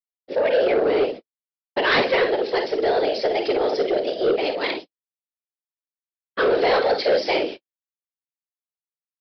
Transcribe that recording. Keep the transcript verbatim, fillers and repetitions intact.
forty-year way. But I found them flexibility so they can also do it the eBay way. I'm available Tuesday.